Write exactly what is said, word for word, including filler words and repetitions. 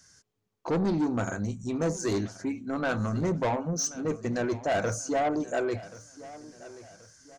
Come gli umani, i Mezzelfi non hanno né bonus né penalità razziali alle